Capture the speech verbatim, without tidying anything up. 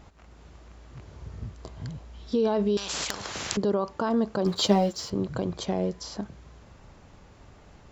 Я весел. Дураками кончается не кончается.